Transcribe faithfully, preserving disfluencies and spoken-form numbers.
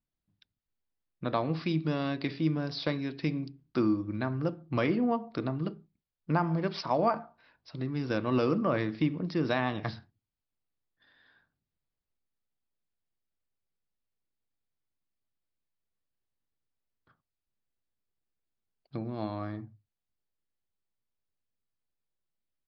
Nó đóng phim ờ, cái phim ờ, Stranger Things từ năm lớp mấy đúng không? Từ năm lớp năm hay lớp sáu á. Sau đến bây giờ nó lớn rồi phim vẫn chưa ra nhỉ. Đúng rồi.